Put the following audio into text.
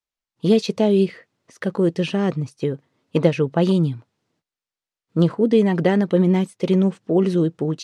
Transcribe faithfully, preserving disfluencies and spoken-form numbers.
Я читаю их с какой-то жадностью и даже упоением. Не худо иногда напоминать старину в пользу и поучительно